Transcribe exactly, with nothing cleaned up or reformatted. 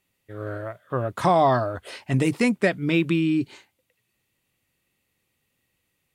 or, or a car, and they think that maybe